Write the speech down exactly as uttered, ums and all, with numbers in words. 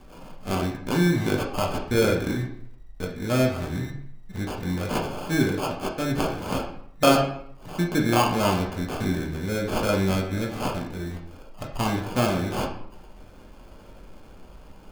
I believe this possibility that library is the atmosphere of the country. But this is not longer considered the legislative argument of the upon the